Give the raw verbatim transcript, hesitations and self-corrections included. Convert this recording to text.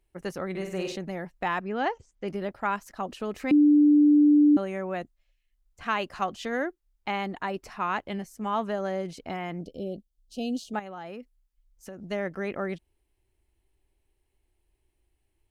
with this organization. They're fabulous. They did a cross-cultural training, familiar with Thai culture, and I taught in a small village, and it changed my life. So they're a great organization.